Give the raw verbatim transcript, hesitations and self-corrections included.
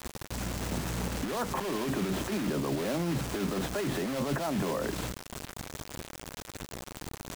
Your clue to the speed of the wind is the spacing of the contours.